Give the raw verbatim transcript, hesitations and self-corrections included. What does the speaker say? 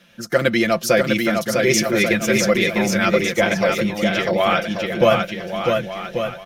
It's going to be an upside defense, be an upside basically defense against anybody at home. Now that he's got to help T J Watt, but but but.